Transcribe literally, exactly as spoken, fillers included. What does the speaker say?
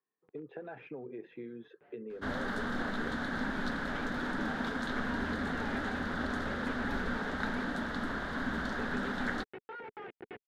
International issues in the American